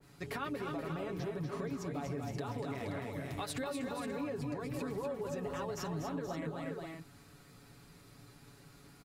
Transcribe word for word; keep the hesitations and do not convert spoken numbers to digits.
The comedy about a man driven crazy by his doppelganger. Australian-born Mia's breakthrough role was in Alice in Wonderland.